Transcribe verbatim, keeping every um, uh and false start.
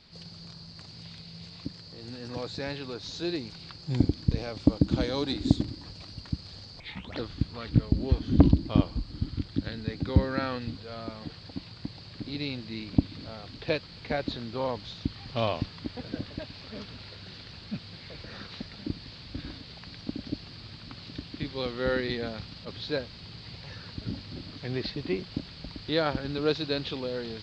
In, in Los Angeles City, yeah. they have uh, coyotes, like a wolf, oh. and they go around uh, eating the uh, pet cats and dogs. Oh. People are very uh, upset. In the city? Yeah, in the residential areas.